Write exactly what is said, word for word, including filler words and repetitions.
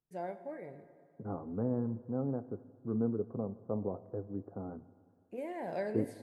are important. Oh man, now I'm gonna have to remember to put on sunblock every time. Yeah, or at It least